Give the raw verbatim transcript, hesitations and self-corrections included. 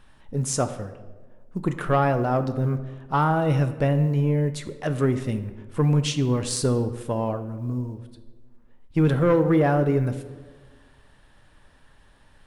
and suffered, who could cry aloud to them, "I have been near to everything from which you are so far removed." He would hurl reality in the